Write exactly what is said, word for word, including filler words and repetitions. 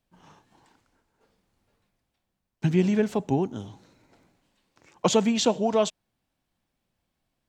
Men vi er alligevel forbundet. Og så viser Ruth os